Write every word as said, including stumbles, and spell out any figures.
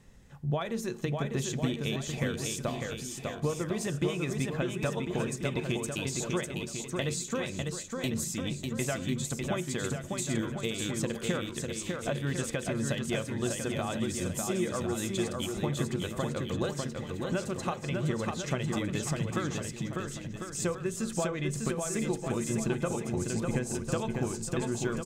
Why does it think Why that this should be a char star? Well, the reason being is because double points indicates a string, and a string in C is actually just a pointer to a set of characters. As we were discussing this idea of lists of values in C are really just a pointer to the front of the list, and that's what's happening here when it's trying to do this conversion. So this is why we need to put single quotes instead of double quotes, because double quotes is reserved